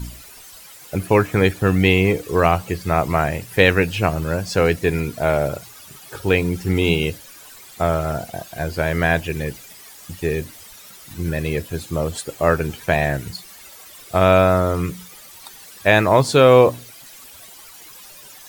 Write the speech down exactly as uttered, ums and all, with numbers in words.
unfortunately for me, rock is not my favorite genre, so it didn't uh, cling to me uh, as I imagine it did many of his most ardent fans. Um, and also,